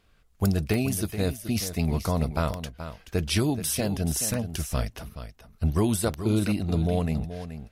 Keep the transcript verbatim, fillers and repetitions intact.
When the days of their feasting were gone about, that Job sent and sanctified them, and rose up early in the morning,